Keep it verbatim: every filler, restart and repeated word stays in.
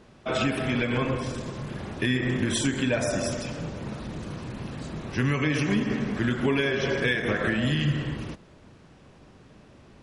Jeffrey Lemons et de ceux qui l'assistent. Je me réjouis que le collège ait accueilli